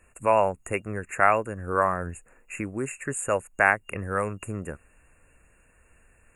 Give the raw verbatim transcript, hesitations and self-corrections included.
of all, taking her child in her arms, she wished herself back in her own kingdom.